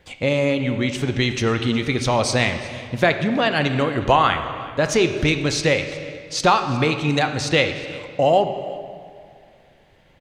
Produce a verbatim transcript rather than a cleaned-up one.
and you reach for the beef jerky and you think it's all the same. In fact, you might not even know what you're buying. That's a big mistake. Stop making that mistake. All